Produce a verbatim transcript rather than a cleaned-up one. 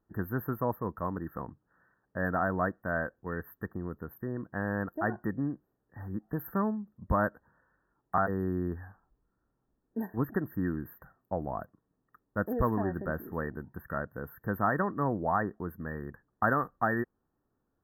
because this is also a comedy film, and I like that we're sticking with this theme. And yeah. I didn't hate this film, but I was confused a lot. That's probably the best way to describe this, because I don't know why it was made. I don't. I